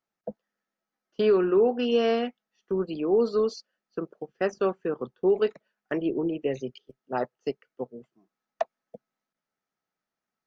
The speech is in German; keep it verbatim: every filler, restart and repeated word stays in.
Theologiae Studiosus zum Professor für Rhetorik an die Universität Leipzig berufen.